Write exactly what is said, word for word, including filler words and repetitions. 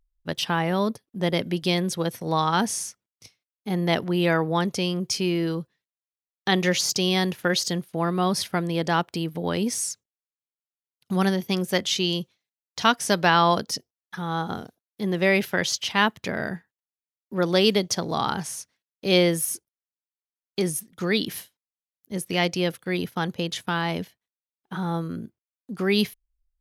a child, that it begins with loss, and that we are wanting to understand first and foremost from the adoptee voice. One of the things that she talks about uh, in the very first chapter related to loss is is grief, is the idea of grief on page five. Um, grief